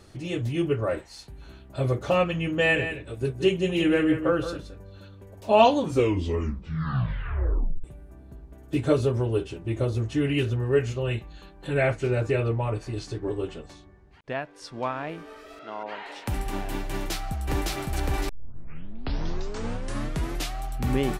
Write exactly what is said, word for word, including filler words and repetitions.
The idea of human rights, of a common humanity, of the dignity of every person. All of those ideas. Because of religion, because of Judaism originally, and after that the other monotheistic religions. That's why knowledge makes